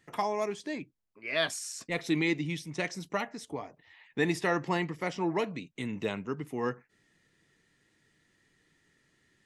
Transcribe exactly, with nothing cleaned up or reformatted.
Colorado State. Yes. He actually made the Houston Texans practice squad. Then he started playing professional rugby in Denver before